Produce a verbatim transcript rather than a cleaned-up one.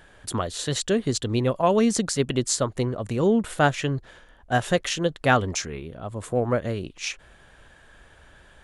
To my sister, his demeanour always exhibited something of the old-fashioned, affectionate gallantry of a former age.